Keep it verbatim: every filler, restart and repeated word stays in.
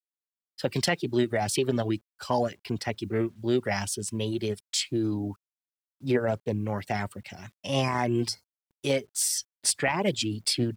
So Kentucky bluegrass, even though we call it Kentucky bluegrass, is native to Europe and North Africa. And its strategy to